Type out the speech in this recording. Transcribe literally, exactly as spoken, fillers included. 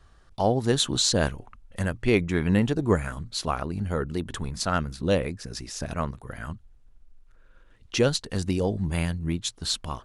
All this was settled, and a pig driven into the ground, slyly and hurriedly between Simon's legs as he sat on the ground. Just as the old man reached the spot,